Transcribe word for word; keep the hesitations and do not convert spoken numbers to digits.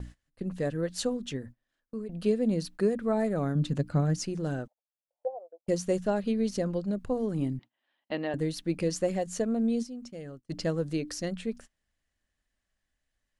Confederate soldier who had given his good right arm to the cause he loved, some because they thought he resembled Napoleon, and others because they had some amusing tale to tell of the eccentric